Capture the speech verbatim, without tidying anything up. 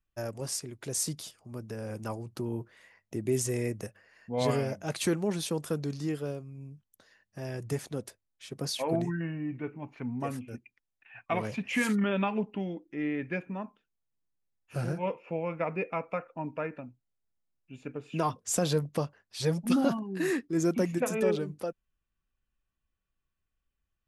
Euh, moi, c'est le classique en mode euh, Naruto, D B Z. Genre, euh, Ouais. actuellement, je suis en train de lire euh, euh, Death Note. Je sais pas si tu Ah connais. oui, Death Note, c'est Death Note. magnifique. Alors, Ouais. si tu aimes Naruto et Death Note, faut, Hein. re- faut regarder Attack on Titan. Je sais pas si tu Non, vois. ça, j'aime pas. J'aime pas. Non, Les t'es attaques de titans, sérieux? j'aime pas.